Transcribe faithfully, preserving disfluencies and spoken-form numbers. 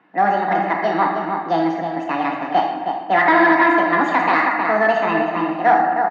老人のこれ使っていうのも原因の一つとして挙げられていて、で若者に関してはもしかしたら想像でしかないんですけど、